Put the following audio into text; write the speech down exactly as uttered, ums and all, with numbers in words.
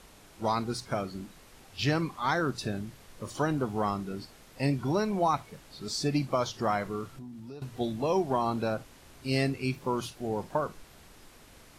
Rhonda's cousin, Jim Ireton, a friend of Rhonda's, and Glenn Watkins, a city bus driver who lived below Rhonda in a first-floor apartment.